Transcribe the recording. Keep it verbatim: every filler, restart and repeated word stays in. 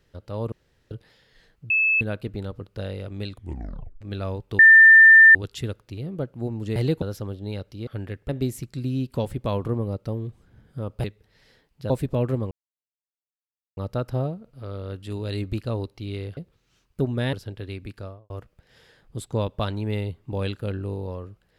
آتا اور ملا کے پینا پڑتا ہے یا ملک ملاؤ تو وہ اچھی لگتی ہیں, بٹ وہ مجھے پہلے کو زیادہ سمجھ نہیں آتی ہے. ہنڈریڈ میں بیسکلی کافی پاؤڈر منگاتا ہوں. کافی پاؤڈر منگاتا تھا جو عریبیکا ہوتی ہے, تو میں پرسنٹ عریبیکا, اور اس کو آپ پانی میں بوائل کر لو اور